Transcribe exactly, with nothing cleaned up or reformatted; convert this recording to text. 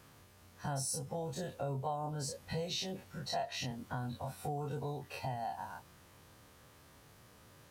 has supported Obama's Patient Protection and Affordable Care Act.